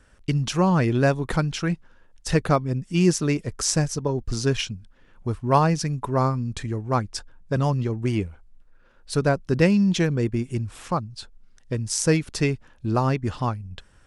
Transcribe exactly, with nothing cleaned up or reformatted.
In dry, level country, take up an easily accessible position with rising ground to your right and on your rear, so that the danger may be in front and safety lie behind.